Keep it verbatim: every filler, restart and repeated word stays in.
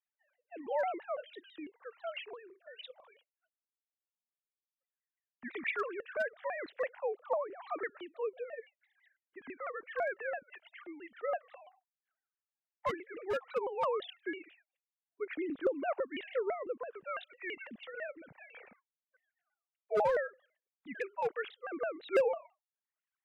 Make sure you track fires like Coco and other people a day. If you've ever tried that, it's truly dreadful. Or you can work for the lowest fee, which means you'll never be surrounded by the best agents or everything. Or you can overspend on Zillow.